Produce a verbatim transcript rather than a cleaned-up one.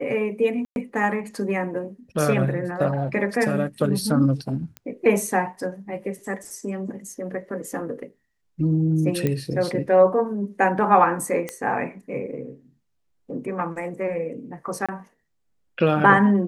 eh, tienes que estar estudiando Claro, hay que siempre, ¿no? estar, Creo que, estar ujú, actualizándote, ¿no? exacto, hay que estar siempre, siempre actualizándote. Mm, sí, Sí, sí, sobre sí. todo con tantos avances, ¿sabes? Eh, últimamente las cosas Claro, van